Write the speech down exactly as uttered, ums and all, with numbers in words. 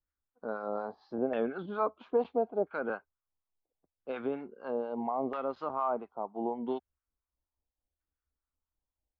Ee, sizin eviniz yüz altmış beş metrekare. Evin e, manzarası harika. Bulunduğu